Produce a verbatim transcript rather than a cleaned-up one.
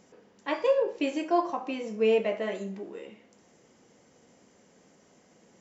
I think physical copy is way better than E-book eh